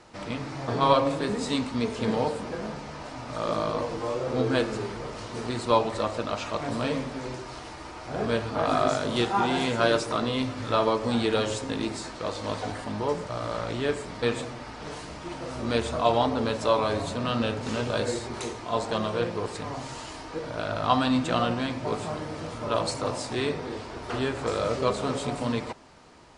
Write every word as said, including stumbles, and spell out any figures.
Հավաքվեցինք մի թիմով, ում հետ biz վաղուց արդեն աշխատում էինք, մեր երկրի Հայաստանի լավագույն երաժիշտներից կազմված մի խմբով եւ մեր ավանդը, մեր ծառայությունը ներդնել այս ազգանավեր գործին։ Ամեն ինչ անելու ենք, որ լավ ստացվի եւ կարծում եմ սիմֆոնիկ